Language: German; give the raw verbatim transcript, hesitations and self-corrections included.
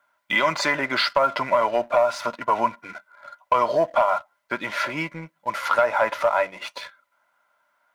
Die unzählige Spaltung Europas wird überwunden. Europa wird in Frieden und Freiheit vereinigt.